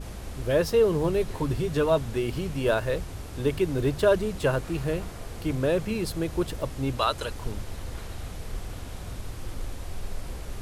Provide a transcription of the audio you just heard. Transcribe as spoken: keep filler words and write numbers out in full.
वैसे उन्होंने खुद ही जवाब दे ही दिया है, लेकिन ऋचा जी चाहती हैं कि मैं भी इसमें कुछ अपनी बात रखूं।